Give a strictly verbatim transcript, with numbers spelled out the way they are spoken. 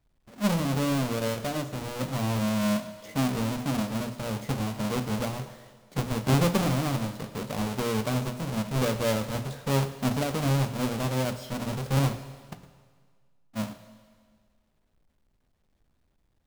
那么我当时呃去我们去马的时候，去了很多国家，就是比如说东南亚那些国家，我就当时自己租了个摩托车，你知道东南亚很多国家都要骑摩托车吗？嗯。